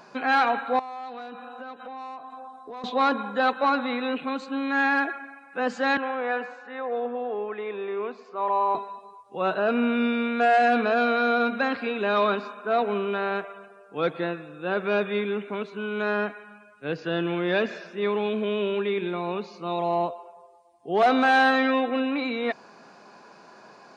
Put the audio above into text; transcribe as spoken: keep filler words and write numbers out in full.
أعطى واتقى وصدق بالحسنى فسنيسره لليسرى وأما من بخل واستغنى وكذب بالحسنى فسنيسره للعسرى وما يغني